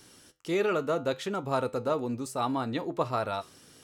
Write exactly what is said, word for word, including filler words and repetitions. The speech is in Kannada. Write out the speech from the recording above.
ಕೇರಳದ ದಕ್ಷಿಣ ಭಾರತದ ಒಂದು ಸಾಮಾನ್ಯ ಉಪಹಾರ.